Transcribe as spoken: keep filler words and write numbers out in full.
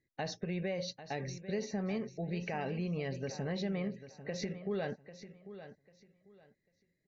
Es prohibeix expressament ubicar línies de sanejament que circulen